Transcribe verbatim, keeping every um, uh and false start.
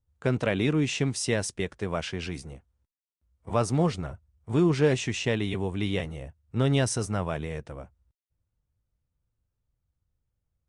контролирующим все аспекты вашей жизни. Возможно, вы уже ощущали его влияние, но не осознавали этого.